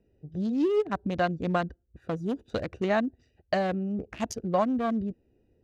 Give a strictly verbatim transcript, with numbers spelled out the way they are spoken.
Wie, hat mir dann jemand versucht zu erklären, ähm, hat London die